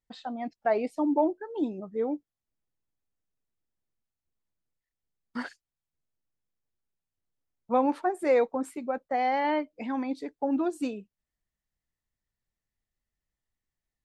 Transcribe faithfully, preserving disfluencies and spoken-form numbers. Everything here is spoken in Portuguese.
relaxamento para isso é um bom caminho, viu? Vamos fazer, eu consigo até realmente conduzir.